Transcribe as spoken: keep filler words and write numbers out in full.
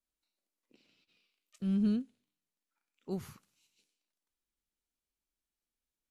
Ujú. Uf.